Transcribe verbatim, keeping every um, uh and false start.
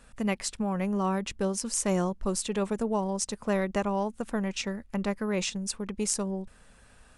The next morning large bills of sale posted over the walls declared that all the furniture and decorations were to be sold.